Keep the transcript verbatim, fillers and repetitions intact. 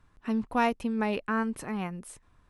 I'm quite in my aunt's hands.